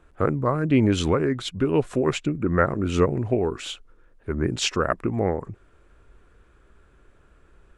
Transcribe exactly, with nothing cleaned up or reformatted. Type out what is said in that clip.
Unbinding his legs, Bill forced him to mount his own horse, and then strapped him on.